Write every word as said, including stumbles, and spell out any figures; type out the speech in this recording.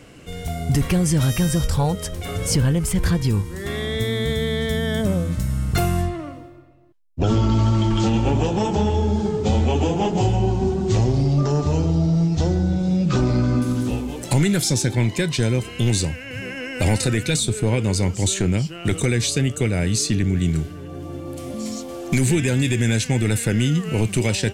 De quinze heures à quinze heures trente sur L M sept Radio. En mille neuf cent cinquante-quatre, j'ai alors onze ans. La rentrée des classes se fera dans un pensionnat, le collège Saint-Nicolas à Issy-les-Moulineaux. Nouveau dernier déménagement de la famille, retour à Châtillon.